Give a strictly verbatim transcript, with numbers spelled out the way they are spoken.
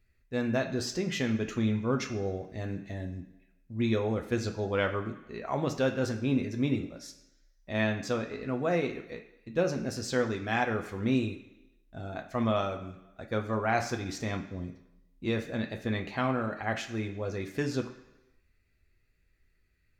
then that distinction between virtual and, and real or physical, whatever, it almost doesn't mean, it's meaningless. And so in a way, it, it doesn't necessarily matter for me uh, from a like a veracity standpoint if an, if an encounter actually was a physical